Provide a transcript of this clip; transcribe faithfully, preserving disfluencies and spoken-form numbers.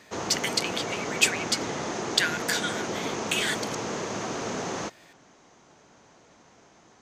and incubate retreat dot com. And